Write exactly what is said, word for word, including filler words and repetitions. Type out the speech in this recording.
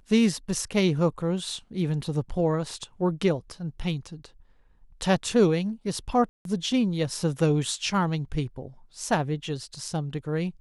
These Biscay hookers, even to the poorest, were gilt and painted. Tattooing is part of the genius of those charming people, savages to some degree.